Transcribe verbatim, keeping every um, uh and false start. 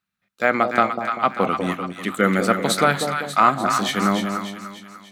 témata a podobně. Děkujeme za poslech a naslyšenou.